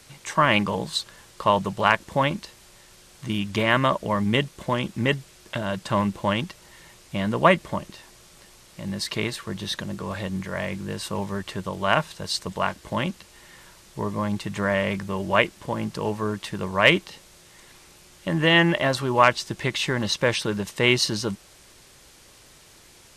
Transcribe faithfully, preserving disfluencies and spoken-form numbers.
triangles called the black point, the gamma or midpoint, mid uh, tone point, and the white point. In this case, we're just going to go ahead and drag this over to the left. That's the black point. We're going to drag the white point over to the right. And then as we watch the picture, and especially the faces of